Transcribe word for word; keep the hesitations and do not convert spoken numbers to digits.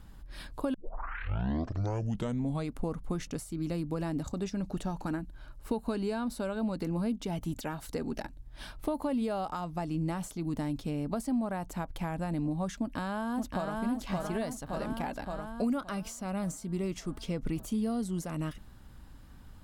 کلاه بودن، موهای پرپشت و سیبیلای بلند خودشونو کوتاه کنن. فوکولیا هم سراغ مدل موهای جدید رفته بودن. فوکولیا اولین نسلی بودن که واسه مرتب کردن موهاشون از پارافین و کتری رو استفاده می‌کردن. اونا اکثرا سیبیلای چوب کبریتی یا زوزنق